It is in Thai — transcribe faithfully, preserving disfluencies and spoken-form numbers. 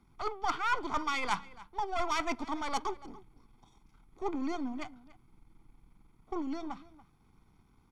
เออมาห้ามกูทำไมล่ะมาโวยวายใส่กูทำไมล่ะก็พูดดูเรื่องหนูเนี่ยพูดดูเรื่องป่ะ